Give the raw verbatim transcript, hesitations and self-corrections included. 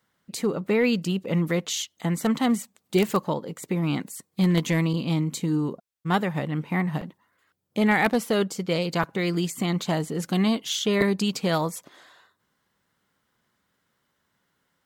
to a very deep and rich and sometimes difficult experience in the journey into motherhood and parenthood. In our episode today, Doctor Elise Sanchez is going to share details